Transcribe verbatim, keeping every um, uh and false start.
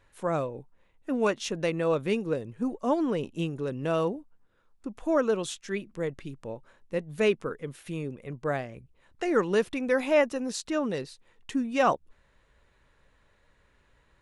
fro. And what should they know of England, who only England know? The poor little street-bred people that vapor and fume and brag, they are lifting their heads in the stillness to yelp